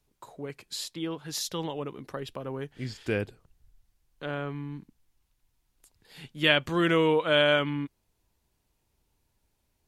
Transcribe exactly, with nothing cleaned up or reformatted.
quick. Steel has still not went up in price, by the way. He's dead. Um, yeah, Bruno. Um,